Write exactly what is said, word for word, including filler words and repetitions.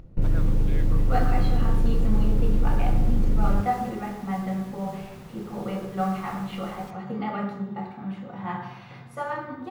Work pressure has used them when you think about getting into the role. I definitely recommend them for people with long hair and short hair, so I think they're working better on short hair. So um, yeah.